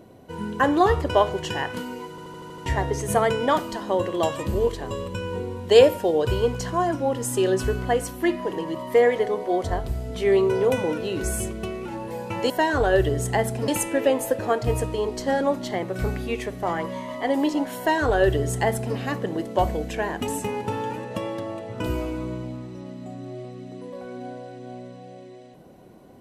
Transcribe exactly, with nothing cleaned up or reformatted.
Unlike a bottle trap, a trap is designed not to hold a lot of water. Therefore, the entire water seal is replaced frequently with very little water during normal use. The foul odours, as can this prevents the contents of the internal chamber from putrefying and emitting foul odours, as can happen with bottle traps.